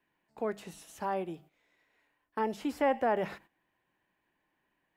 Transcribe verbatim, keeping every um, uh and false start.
Courtier Society. And she said that